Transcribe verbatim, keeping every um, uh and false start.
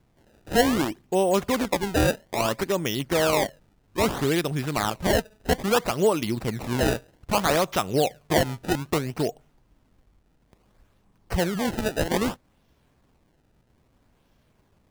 所以我我过去发现的呃这个每一个要学的一个东西是嘛，他他除了掌握流程之后，他还要掌握关键动作，重复性的动作。